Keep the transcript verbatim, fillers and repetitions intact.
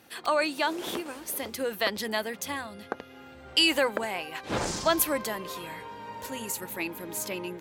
or a young hero sent to avenge another town. Either way, once we're done here, please refrain from staining